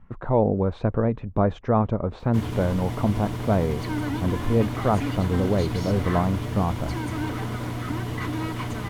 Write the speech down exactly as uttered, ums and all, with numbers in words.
of coal were separated by strata of sandstone or compact clays and appeared crushed under the weight of overlying strata.